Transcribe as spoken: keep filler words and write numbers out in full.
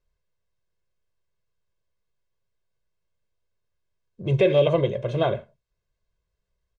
Nintendo de la familia, personales.